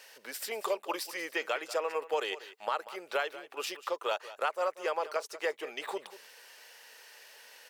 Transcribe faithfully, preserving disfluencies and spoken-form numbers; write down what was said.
বিশৃঙ্খল পরিস্থিতিতে গাড়ি চালানোর পরে মার্কিন ড্রাইভিং প্রশিক্ষকরা রাতারাতি আমার কাছ থেকে একজন নিখুঁত